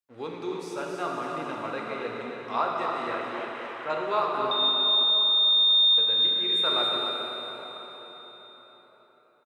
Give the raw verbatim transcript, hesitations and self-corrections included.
ಒಂದು ಸಣ್ಣ ಮಣ್ಣಿನ ಮಡಕೆಯನ್ನು ಆದ್ಯತೆಯಾಗಿ ಕರ್ವಾದಲ್ಲಿ ಇರಿಸಲಾಗುತ್ತದೆ.